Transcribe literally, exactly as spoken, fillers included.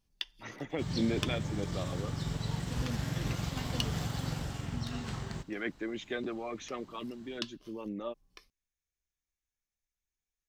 Sünnetler sünneti abi. Yemek demişken de bu akşam karnım bir acıktı lan. Ne